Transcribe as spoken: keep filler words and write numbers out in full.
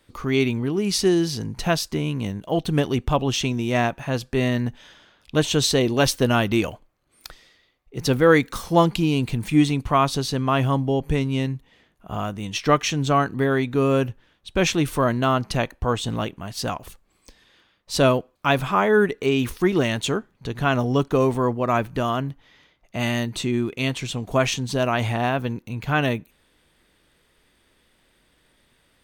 creating releases and testing and ultimately publishing the app has been, let's just say, less than ideal. It's a very clunky and confusing process in my humble opinion. Uh, the instructions aren't very good, especially for a non-tech person like myself. So I've hired a freelancer to kind of look over what I've done and to answer some questions that I have and, and kind of